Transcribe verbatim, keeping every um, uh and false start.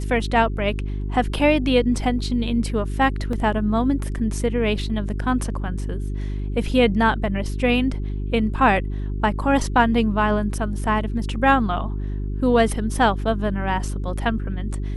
first outbreak, have carried the intention into effect without a moment's consideration of the consequences, if he had not been restrained, in part, by corresponding violence on the side of Mister Brownlow, who was himself of an irascible temperament,